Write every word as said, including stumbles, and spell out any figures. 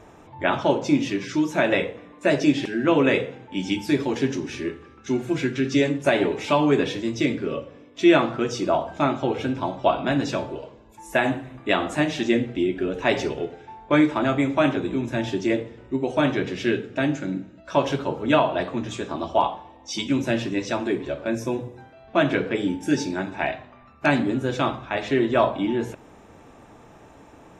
然后进食蔬菜类，再进食肉类，以及最后吃主食。主副食之间再有稍微的时间间隔，这样可起到饭后升糖缓慢的效果。三、两餐时间别隔太久。关于糖尿病患者的用餐时间，如果患者只是单纯靠吃口服药来控制血糖的话，其用餐时间相对比较宽松，患者可以自行安排，但原则上还是要一日三